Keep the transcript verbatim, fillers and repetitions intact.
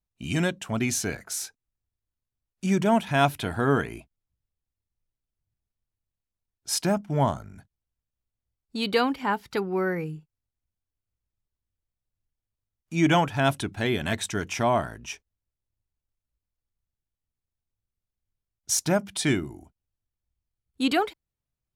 Unit twenty-six. You don't have to hurry. Step one. You don't have to worry. You don't have to pay an extra charge. Step two. You don't